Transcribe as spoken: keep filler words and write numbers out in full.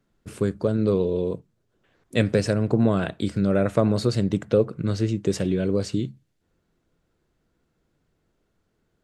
Fue cuando empezaron como a ignorar famosos en TikTok. No sé si te salió algo así.